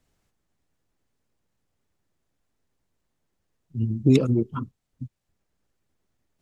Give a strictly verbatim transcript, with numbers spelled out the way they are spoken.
دي أوي.